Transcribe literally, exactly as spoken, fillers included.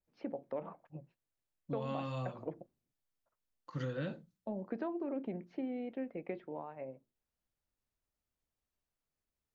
먹더라고. 너무 와, 맛있다고. 그래? 어, 그 정도로 김치를 되게 좋아해.